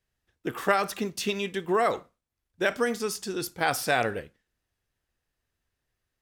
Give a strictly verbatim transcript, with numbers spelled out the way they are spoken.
The crowds continued to grow. That brings us to this past Saturday.